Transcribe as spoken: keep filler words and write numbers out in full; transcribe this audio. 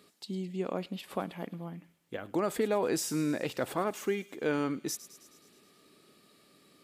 die wir euch nicht vorenthalten wollen. Ja, Gunnar Fehlau ist ein echter Fahrradfreak, ähm, ist